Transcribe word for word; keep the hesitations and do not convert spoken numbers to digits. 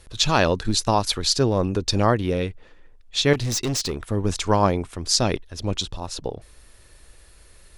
The child, whose thoughts were still on the Thénardier, shared his instinct for withdrawing from sight as much as possible.